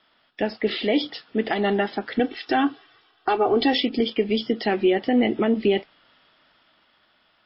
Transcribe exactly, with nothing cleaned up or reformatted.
Das Geschlecht miteinander verknüpfter, aber unterschiedlich gewichteter Werte nennt man Wert.